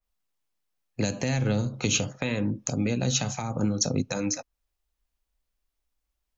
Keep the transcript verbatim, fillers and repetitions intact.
La terra que xafem també la xafaven els habitants abans.